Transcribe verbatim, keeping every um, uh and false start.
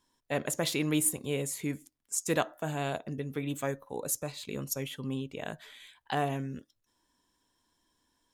um, especially in recent years, who've stood up for her and been really vocal, especially on social media. Um,